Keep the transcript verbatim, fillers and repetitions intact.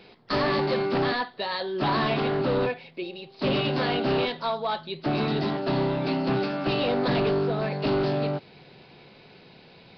I could pass that line before. Baby, take my hand, I'll walk you through the door.